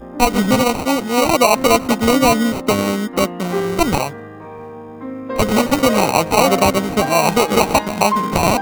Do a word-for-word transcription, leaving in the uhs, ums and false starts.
Also so, wo aber auch vielleicht mit Leserhüten setzen. Genau. Also man könnte mal auch, aber da das ist ja auch